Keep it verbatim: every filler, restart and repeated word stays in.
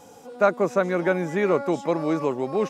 Tako sam i organizirao tu prvu izložbu Buš.